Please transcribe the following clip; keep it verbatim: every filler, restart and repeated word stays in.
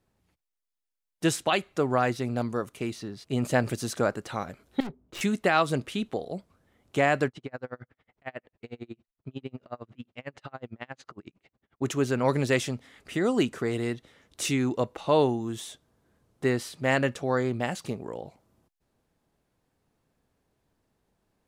despite the rising number of cases in San Francisco at the time. two thousand people gathered together at a meeting of the Anti-Mask League, which was an organization purely created to oppose this mandatory masking rule.